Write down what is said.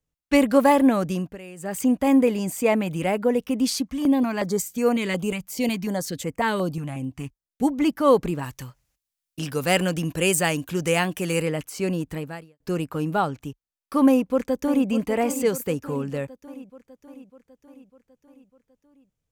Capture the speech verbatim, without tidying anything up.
Per governo d'impresa si intende l'insieme di regole che disciplinano la gestione e la direzione di una società o di un ente, pubblico o privato. Il governo d'impresa include anche le relazioni tra i vari attori coinvolti, come i portatori di interesse o stakeholder.